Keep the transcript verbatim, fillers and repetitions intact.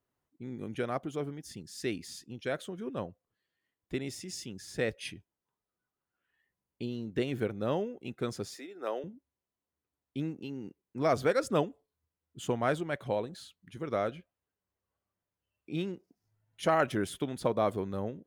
Em Indianápolis, obviamente, sim. seis. Em Jacksonville, não. Tennessee, sim. sete. Em Denver, não. Em Kansas City, não. Em, em Las Vegas, não. Eu sou mais o Mac Hollins, de verdade. Em Chargers, todo mundo saudável, não.